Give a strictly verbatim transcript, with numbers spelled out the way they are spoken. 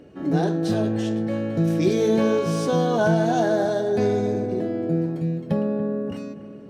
Not touched, feels so highly.